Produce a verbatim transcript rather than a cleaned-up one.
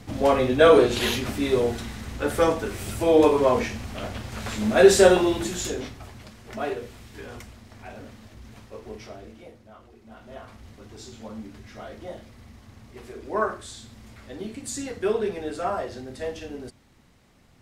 wanting to know is that you feel, I felt it, full of emotion. Right. So you might have said it a little too soon. You might have. Yeah. I don't know. But we'll try it again. Not, not now. But this is one you can try again. If it works, and you can see it building in his eyes and the tension in the